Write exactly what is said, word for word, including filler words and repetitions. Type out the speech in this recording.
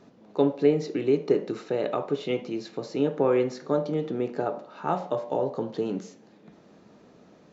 Complaints related to fair opportunities for Singaporeans continue to make up half of all complaints